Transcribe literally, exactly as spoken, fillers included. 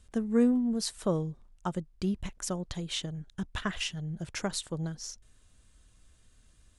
The room was full of a deep exaltation, a passion of trustfulness.